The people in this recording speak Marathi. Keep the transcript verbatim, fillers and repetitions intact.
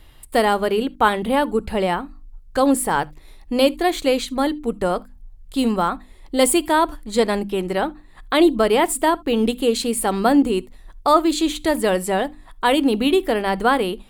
स्तरावरील पांढऱ्या गुठळ्या कंसात नेत्रश्लेष्मल पुटक किंवा लसीकाभ जननकेंद्र आणि बऱ्याचदा पिंडिकेशी संबंधित अविशिष्ट जळजळ आणि निबिडीकरणाद्वारे